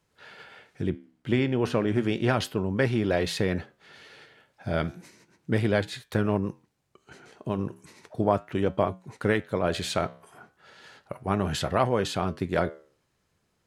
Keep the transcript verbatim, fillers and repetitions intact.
Eli Plinius oli hyvin ihastunut Mehiläiseen. Mehiläiset on, on kuvattu jopa kreikkalaisissa vanhoissa rahoissa antiikin